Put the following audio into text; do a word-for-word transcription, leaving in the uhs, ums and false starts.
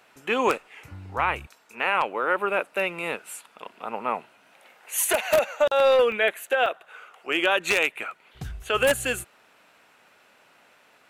Do it right now, wherever that thing is. I don't, I don't know. So next up, we got Jacob. So this is